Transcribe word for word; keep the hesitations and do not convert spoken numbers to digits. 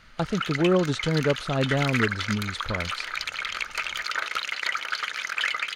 I think the world is turned upside down with these parks.